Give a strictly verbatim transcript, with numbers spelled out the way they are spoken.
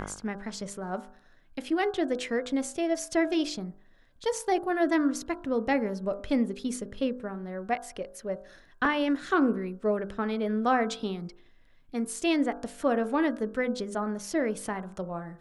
asked my precious love, if you enter the church in a state of starvation, just like one of them respectable beggars what pins a piece of paper on their waistcoats with, I am hungry, wrote upon it in large hand, and stands at the foot of one of the bridges on the Surrey side of the water.